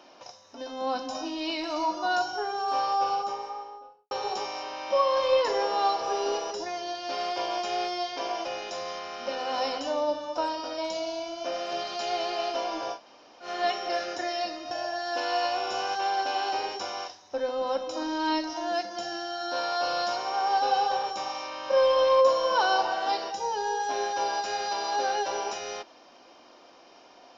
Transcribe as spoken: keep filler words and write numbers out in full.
nương thiêu mơ pro quay rong riêng rê đại lục ba lê ơn đừng riêng tới rốt mà thật